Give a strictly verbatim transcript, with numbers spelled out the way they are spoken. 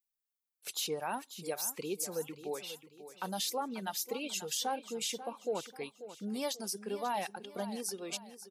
Вчера я встретила любовь. Она шла мне навстречу шаркающей походкой, нежно закрывая от пронизывающей